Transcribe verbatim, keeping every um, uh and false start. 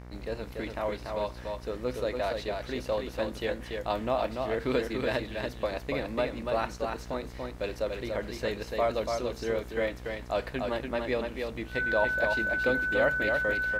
Get some free towers as well, so it looks so like, like actually a pretty solid defense here. I'm not I'm not sure who has the advantage at this point. I think it might be Blast at this point, but it's uh, pretty hard to say. The Firelord still have zero experience. Uh, could might, might be able to be picked off. Actually, going for the Archmage first.